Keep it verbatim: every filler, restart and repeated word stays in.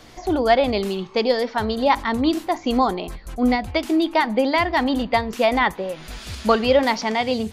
su lugar en el Ministerio de Familia a Mirta Simone, una técnica de larga militancia en A T E. Volvieron a allanar el